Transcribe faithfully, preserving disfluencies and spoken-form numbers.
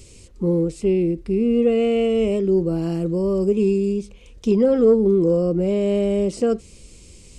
Mosikire lubar bogris, kinolongo mesok.